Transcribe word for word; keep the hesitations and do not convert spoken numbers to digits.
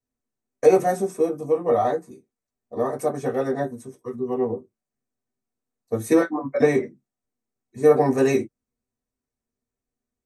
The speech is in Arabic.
ايوه فيها سوفت وير ديفلوبر عادي. انا واحد صاحبي شغال هناك سوفت وير ديفلوبر. طب سيبك من فاليه، سيبك من فاليه.